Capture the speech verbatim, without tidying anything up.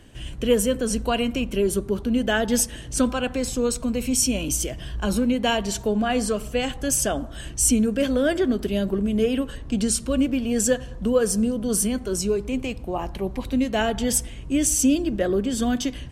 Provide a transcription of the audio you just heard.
trezentas e quarenta e três oportunidades são para pessoas com deficiência. As unidades com mais ofertas são Cine Uberlândia, no Triângulo Mineiro, que disponibiliza duas mil duzentas e oitenta e quatro oportunidades, e Cine Belo Horizonte,